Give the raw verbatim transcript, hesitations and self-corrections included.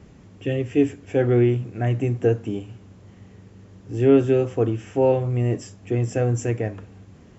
twenty fifth February nineteen thirty zero zero forty four minutes twenty seven second